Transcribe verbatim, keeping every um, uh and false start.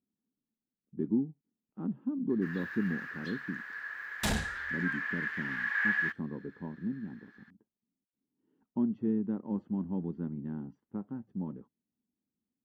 بگو الحمدلله که معترضید، ولی بیشترشان عقلشان را به کار نمی اندازند. آنچه در آسمان ها و زمین است فقط مال